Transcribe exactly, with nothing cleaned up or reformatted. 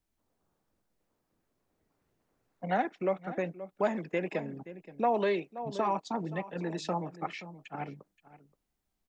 انا عارف اللي هو فين واحد بتاعي كان. لا والله ايه، صاحب واحد صاحبي هناك قال لي لسه ما ادفعش، مش عارف بقى.